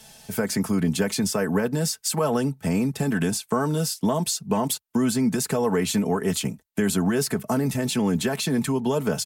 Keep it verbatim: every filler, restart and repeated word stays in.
Effects include injection site redness, swelling, pain, tenderness, firmness, lumps, bumps, bruising, discoloration, or itching. There's a risk of unintentional injection into a blood vessel.